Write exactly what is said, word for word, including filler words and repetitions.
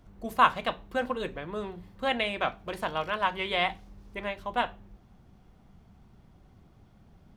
กูฝากให้กับเพื่อนคนอื่นไหมมึงเพื่อนในแบบบริษัทเราน่ารักเยอะแยะยังไงเขาแบบ